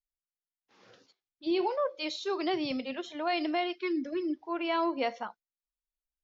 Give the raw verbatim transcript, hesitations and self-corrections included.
Yiwen ur d-yessugen ad yemlil uselway n Marikan d win n Kurya n Ugafa.